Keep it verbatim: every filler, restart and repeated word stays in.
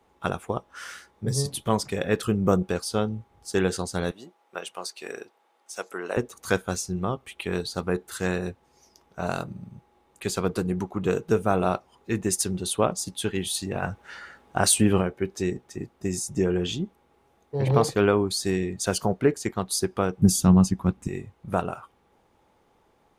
à la fois. Mais si Mhm. tu penses qu'être une bonne personne, c'est le sens à la vie, ben je pense que ça peut l'être très facilement, puis que ça va être très, euh, que ça va te donner beaucoup de, de valeur et d'estime de soi si tu réussis à, à suivre un peu tes, tes, tes idéologies. Et je pense Mhm. que là où c'est, ça se complique, c'est quand tu sais pas nécessairement c'est quoi tes valeurs.